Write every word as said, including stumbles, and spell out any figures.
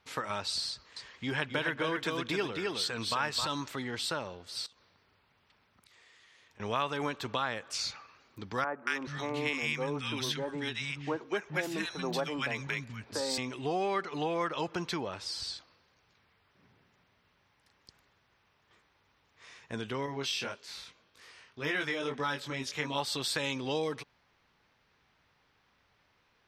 for us, you had better go to the dealers and buy some for yourselves. And while they went to buy it, the bridegroom came, and those who were ready went with him into the wedding banquet, saying, Lord, Lord, open to us. And the door was shut. Later the other bridesmaids came also, saying, Lord,